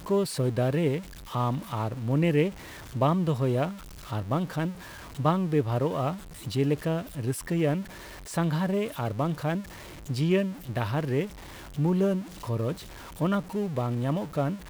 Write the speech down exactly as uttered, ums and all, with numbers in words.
ᱠᱚ ᱥᱚᱭᱫᱟ ᱨᱮ ᱟᱢ ᱟᱨ ᱢᱚᱱᱮᱨᱮ ᱵᱟᱢ ᱫᱚᱦᱚᱭᱟ ᱟᱨᱵᱟᱝᱠᱷᱟᱱ ᱵᱟᱝ ᱵᱮᱵᱷᱟᱨᱚᱜᱼᱟ, ᱡᱮᱞᱮᱠᱟ ᱨᱟᱹᱥᱠᱟᱹᱭᱟᱱ ᱥᱟᱸᱜᱷᱟᱨ ᱨᱮ ᱟᱨᱵᱟᱝᱠᱷᱟᱱ ᱡᱤᱭᱟᱹᱱ ᱰᱟᱦᱟᱨ ᱨᱮ ᱢᱩᱞᱟᱱ ᱠᱷᱚᱨᱚᱪ ᱚᱱᱟᱠᱚ ᱵᱟᱝ ᱧᱟᱢᱚᱜ ᱠᱟᱱ